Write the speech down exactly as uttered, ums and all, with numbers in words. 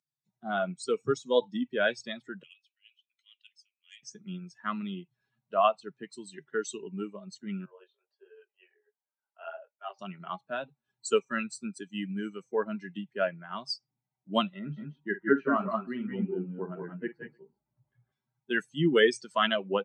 Um, so first of all, D P I stands for dots per inch. In the context of mice, it means how many dots or pixels your cursor will move on screen in relation to your uh, mouse on your mouse pad. So for instance, if you move a four hundred D P I mouse one inch, your cursor on screen will move four hundred pixels. There are a few ways to find out what